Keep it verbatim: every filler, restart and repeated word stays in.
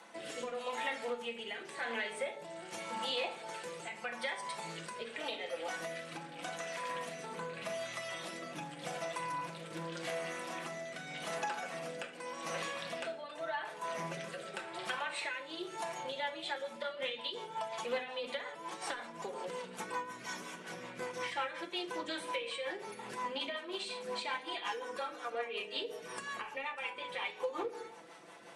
গরম মশলার গুঁড়ো দিয়ে দিলাম সানরাইজে, দিয়ে একবার জাস্ট একটু নেড়ে দেবো। তো বন্ধুরা, আমার শাহী নিরামিষ আলুর দম রেডি। এবার আমি এটা সার্ভ করবো। সরস্বতী পুজো স্পেশাল নিরামিষ শাহী আলুর দম আমার রেডি। আপনারা বাড়িতে ট্রাই করুন।